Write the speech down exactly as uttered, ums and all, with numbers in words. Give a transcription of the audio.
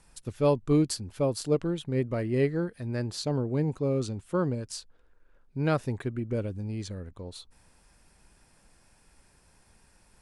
The felt boots and felt slippers made by Jaeger, and then summer wind clothes and fur mitts. Nothing could be better than these articles.